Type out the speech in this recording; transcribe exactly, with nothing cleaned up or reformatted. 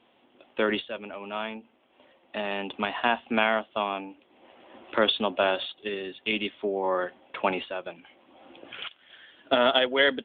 thirty-seven oh nine, and my half marathon personal best is eighty-four twenty-seven. Uh, I wear